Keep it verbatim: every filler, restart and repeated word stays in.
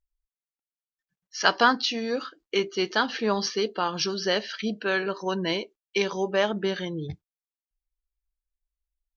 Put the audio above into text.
Sa peinture était influencée par Joseph Rippel Rosnet et Robert Bérény.